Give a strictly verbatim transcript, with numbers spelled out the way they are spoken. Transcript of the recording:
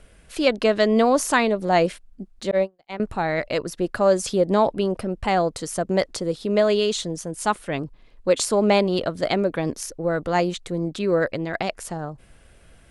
If he had given no sign of life during the empire, it was because he had not been compelled to submit to the humiliations and suffering which so many of the immigrants were obliged to endure in their exile.